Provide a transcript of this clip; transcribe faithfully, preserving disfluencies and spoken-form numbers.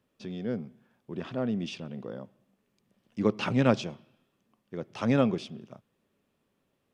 증인은 우리 하나님이시라는 거예요. 이거 당연하죠. 이거 당연한 것입니다.